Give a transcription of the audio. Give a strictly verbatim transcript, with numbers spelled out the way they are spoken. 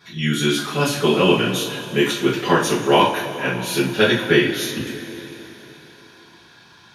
Uses classical elements mixed with parts of rock and synthetic bass.